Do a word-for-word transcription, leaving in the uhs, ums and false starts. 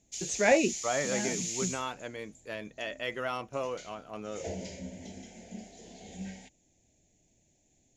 That's right. Right? Yeah. Like, it would not, I mean, and Edgar Allan Poe on, on the